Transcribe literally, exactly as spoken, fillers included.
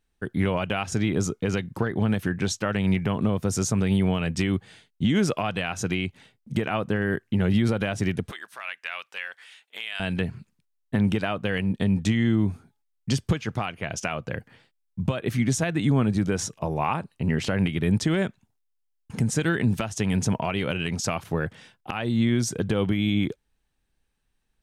you know, Audacity is, is a great one. If you're just starting and you don't know if this is something you want to do, use Audacity, get out there, you know, use Audacity to put your product out there and, and get out there and, and do, just put your podcast out there. But if you decide that you want to do this a lot and you're starting to get into it, consider investing in some audio editing software. I use Adobe